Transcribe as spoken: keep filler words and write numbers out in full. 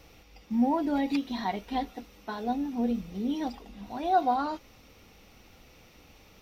މޫދު އަޑީގެ ހަރަކާތްތައް ބަލަން ހުރި މީހަކު މޮޔަވާ